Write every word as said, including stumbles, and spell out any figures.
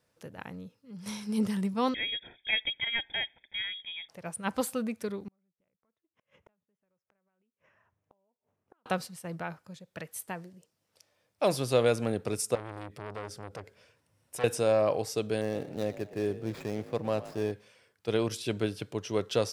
teda ani nedali von. Teraz naposledy, ktorú tam sme sa iba akože predstavili. Tam sme sa viac menej predstavili, povedali sme tak cca o sebe nejaké tie bližšie informácie, ktoré určite budete počúvať čas